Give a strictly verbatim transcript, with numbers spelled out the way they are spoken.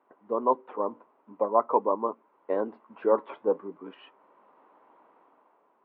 Donald Trump, Barack Obama, and George W. Bush.